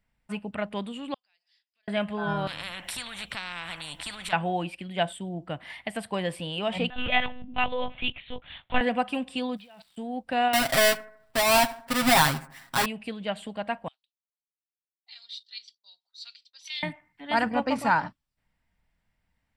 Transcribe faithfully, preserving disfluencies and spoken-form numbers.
básico para todos os locais. Por exemplo, Ah, eh, quilo de carne, quilo de arroz, quilo de açúcar, essas coisas assim. Eu achei que era um valor fixo. Por exemplo, aqui um quilo de açúcar é quatro reais. Aí o quilo de açúcar tá quanto? É uns três e pouco. Só que, tipo assim, É, três para e pra pouco agora. pensar.